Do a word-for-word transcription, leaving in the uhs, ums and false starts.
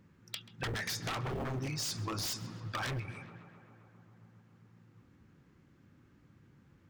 The next novel release was Buy Me.